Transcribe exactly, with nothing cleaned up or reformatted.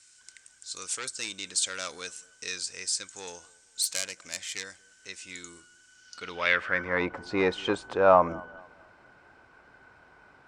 So the first thing you need to start out with is a simple static mesh here. If you go to wireframe here, you can see it's just um,